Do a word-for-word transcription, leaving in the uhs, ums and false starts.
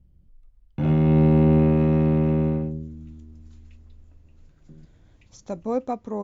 с тобой попробуй